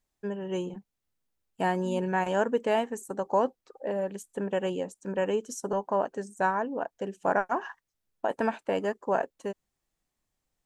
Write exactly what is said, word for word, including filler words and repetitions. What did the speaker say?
الاستمرارية. يعني المعيار بتاعي في الصداقات آه، الاستمرارية استمرارية الصداقة وقت الزعل، وقت الفرح، وقت محتاجك، وقت